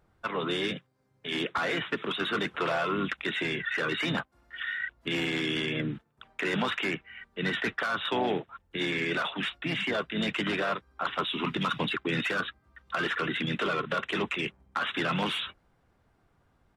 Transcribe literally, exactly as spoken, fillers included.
rodee eh, a este proceso electoral que se, se avecina. Eh, creemos que en este caso eh, la justicia tiene que llegar hasta sus últimas consecuencias al esclarecimiento de la verdad, que es lo que aspiramos